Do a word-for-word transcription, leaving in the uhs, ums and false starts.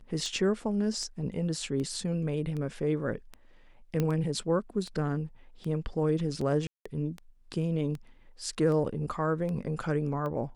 His cheerfulness and industry soon made him a favorite, and when his work was done, he employed his leisure in gaining skill in carving and cutting marble.